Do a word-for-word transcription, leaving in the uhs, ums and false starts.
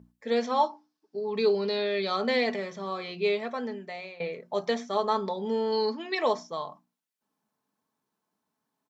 그래서 우리 오늘 연애에 대해서 얘기를 해봤는데 어땠어? 난 너무 흥미로웠어.